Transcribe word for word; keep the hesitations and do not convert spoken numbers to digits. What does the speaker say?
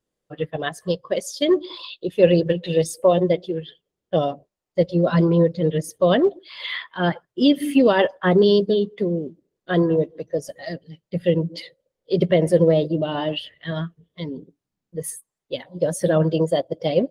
If I'm asking a question, if you're able to respond, that you uh, that you unmute and respond. Uh, if you are unable to unmute because uh, different, it depends on where you are uh, and this, yeah, your surroundings at the time.